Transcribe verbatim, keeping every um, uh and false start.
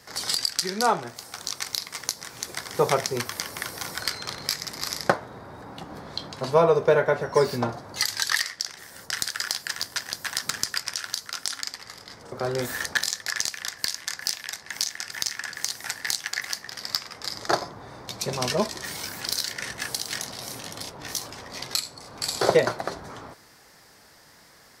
Γυρνάμε. Το χαρτί. Θα βάλω εδώ πέρα κάποια κόκκινα. Το καλή. Και μαύρο. Και